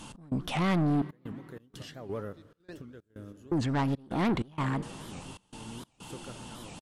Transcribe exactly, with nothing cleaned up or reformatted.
Can you? It was Raggedy Andy had.